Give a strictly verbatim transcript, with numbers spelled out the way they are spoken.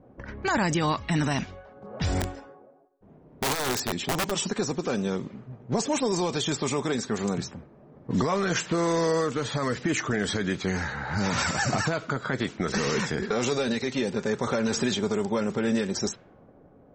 на Радіо ен ве. Алексеевич, ну, по-перше, таке запитання. Вас можна називати чисто вже українським журналістом? Главное, что это самое, в печку не садите. А так, как хотите, называйте. Ожидания какие от этой эпохальной встречи, которая буквально понедельник состоялась?